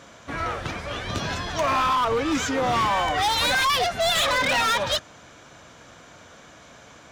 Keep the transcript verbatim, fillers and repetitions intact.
와, 어디 있어요?